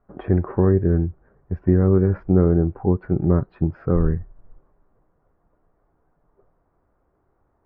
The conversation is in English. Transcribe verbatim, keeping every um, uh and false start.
Chin-Croydon is the oldest known important match in Surrey.